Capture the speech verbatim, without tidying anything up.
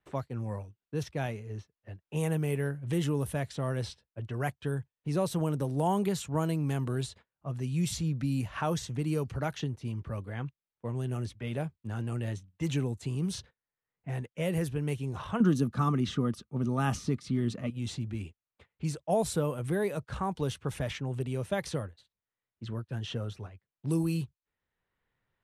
fucking world. This guy is an animator, a visual effects artist, a director. He's also one of the longest running members of the U C B House Video Production Team program, formerly known as Beta, now known as Digital Teams. And Ed has been making hundreds of comedy shorts over the last six years at U C B. He's also a very accomplished professional video effects artist. He's worked on shows like Louie,